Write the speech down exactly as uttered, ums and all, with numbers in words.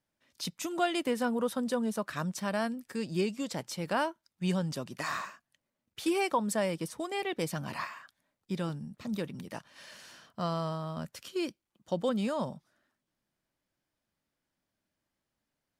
집중관리 대상으로 선정해서 감찰한 그 예규 자체가 위헌적이다. 피해 검사에게 손해를 배상하라. 이런 판결입니다. 어, 특히 법원이요.